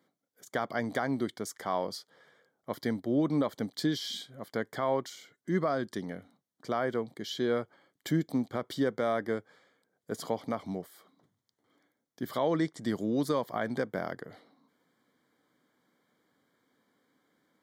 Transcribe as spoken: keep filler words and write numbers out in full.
Es gab einen Gang durch das Chaos. Auf dem Boden, auf dem Tisch, auf der Couch, überall Dinge. Kleidung, Geschirr, Tüten, Papierberge. Es roch nach Muff. Die Frau legte die Rose auf einen der Berge.